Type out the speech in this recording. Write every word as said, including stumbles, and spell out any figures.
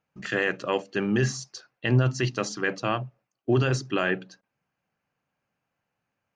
kräht auf dem Mist, ändert sich das Wetter oder es bleibt.